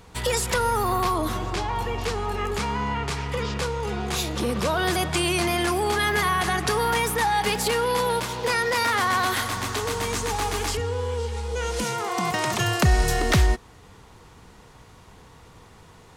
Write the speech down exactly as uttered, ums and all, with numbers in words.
Y es tú, che gol de ti en luna nada, tú es love it you, na na, tú es love it you, na na.